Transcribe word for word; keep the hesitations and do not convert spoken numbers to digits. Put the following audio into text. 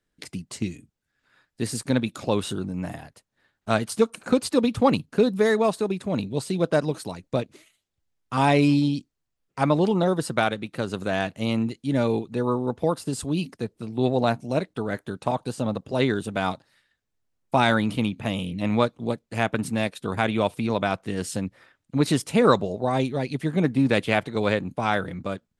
sixty-two. This is going to be closer than that. Uh, it still could still be twenty. Could very well still be twenty. We'll see what that looks like. But I, I'm a little nervous about it because of that. And, you know, there were reports this week that the Louisville athletic director talked to some of the players about firing Kenny Payne and what, what happens next, or how do you all feel about this? And which is terrible, right? Right. If you're going to do that, you have to go ahead and fire him. But